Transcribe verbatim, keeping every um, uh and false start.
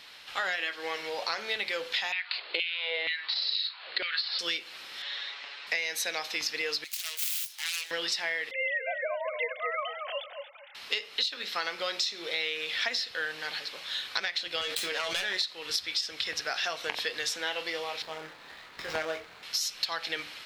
Alright everyone, well I'm gonna go pack and go to sleep and send off these videos because I'm really tired. It, it should be fun. I'm going to a high school, or not high school, I'm actually going to an elementary school to speak to some kids about health and fitness, and that'll be a lot of fun because I like talking to